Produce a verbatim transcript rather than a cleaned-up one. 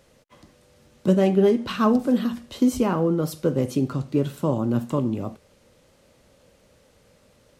Byddai'n gwneud pawb yn hapus iawn os byddai ti'n codi'r ffôn a ffonio.